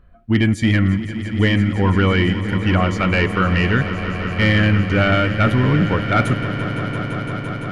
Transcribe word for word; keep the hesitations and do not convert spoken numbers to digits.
We didn't see him win or really compete on a Sunday for a major, and uh, that's what we're looking for. That's what